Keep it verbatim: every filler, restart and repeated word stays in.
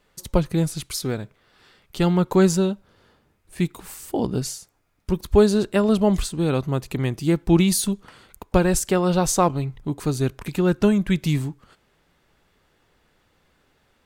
para as crianças perceberem. Que é uma coisa... Fico, foda-se. Porque depois elas vão perceber automaticamente. E é por isso que parece que elas já sabem o que fazer. Porque aquilo é tão intuitivo...